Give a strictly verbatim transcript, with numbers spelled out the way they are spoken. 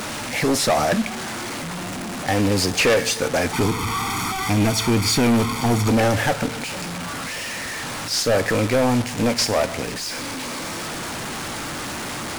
hillside, and there's a church that they've built, and that's where the Sermon of the Mount happened. So can we go on to the next slide, please?